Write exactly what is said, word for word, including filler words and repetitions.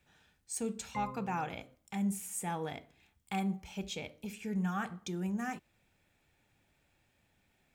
So talk about it and sell it and pitch it. If you're not doing that,